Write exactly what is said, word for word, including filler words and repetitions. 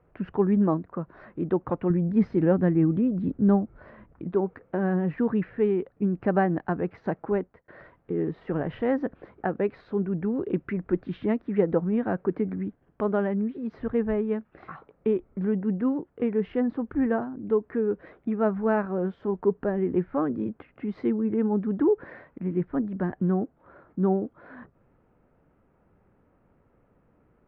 tout ce qu'on lui demande, quoi. Et donc, quand on lui dit c'est l'heure d'aller au lit, il dit non. Et donc, un jour, il fait une cabane avec sa couette euh, sur la chaise, avec son doudou et puis le petit chien qui vient dormir à côté de lui. Pendant la nuit, il se réveille. Et le doudou et le chien ne sont plus là. Donc, euh, il va voir euh, son copain l'éléphant. Il dit, tu, tu sais où il est, mon doudou? L'éléphant dit, ben non, non.